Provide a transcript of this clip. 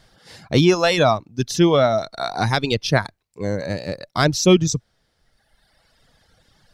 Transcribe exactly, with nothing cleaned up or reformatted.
A year later, the two are, are having a chat. Uh, I'm so disappointed.